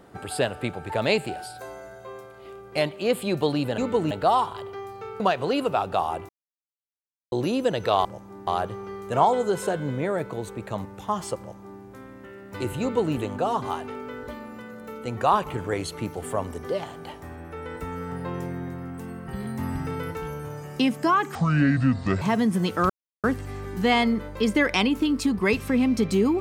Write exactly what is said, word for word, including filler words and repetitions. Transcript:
percent of people become atheists. And if you believe in, you believe in God, you might believe about God, believe in a God, then all of a sudden miracles become possible. If you believe in God, then God could raise people from the dead. If God created the heavens and the earth, then is there anything too great for him to do?